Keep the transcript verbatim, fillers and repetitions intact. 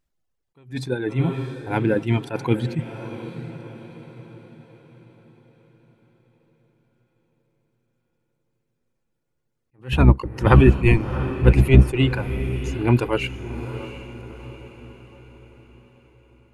كول اوف ديوتي القديمه، الالعاب القديمه بتاعت كول اوف ديوتي. يا باشا انا كنت بحب الاثنين. باتل فيلد ثلاثة كانت جامده فشخ.